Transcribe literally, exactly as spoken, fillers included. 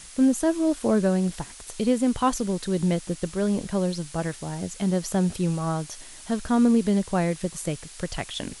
From the several foregoing facts, it is impossible to admit that the brilliant colors of butterflies, and of some few moths, have commonly been acquired for the sake of protection.